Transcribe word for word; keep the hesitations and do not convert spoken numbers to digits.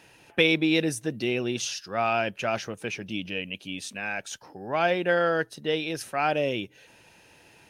Baby, it is the Daily Stripe. Joshua Fisher, D J, Nikki Snacks, Kreider. Today is Friday,